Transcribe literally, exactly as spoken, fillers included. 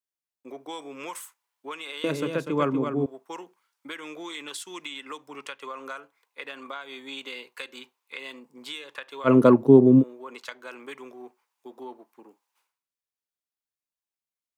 ngu goobu murf woni e yeeso tatiwal mo goobu poru mbeɗu ngu ina suuɗi lobbudu tatiwal ngal eɗen mbaawi wiide kadi eɗen njiya tatiwal ngal goobu mum woni caggal mbeɗu ngu ngu goobu puru